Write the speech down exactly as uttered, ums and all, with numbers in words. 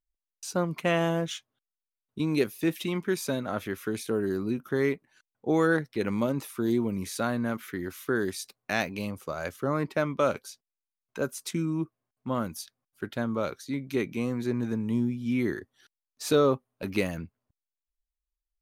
some cash. You can get fifteen percent off your first order of Loot Crate, or get a month free when you sign up for your first at Gamefly for only ten bucks. That's two months for ten bucks. You can get games into the new year. So, again,